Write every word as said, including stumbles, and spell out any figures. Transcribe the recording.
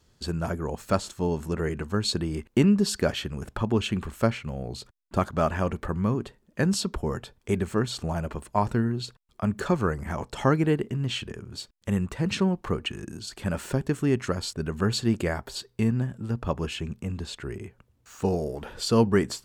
inaugural Festival of Literary Diversity in discussion with publishing professionals talk about how to promote and support a diverse lineup of authors, uncovering how targeted initiatives and intentional approaches can effectively address the diversity gaps in the publishing industry. Fold celebrates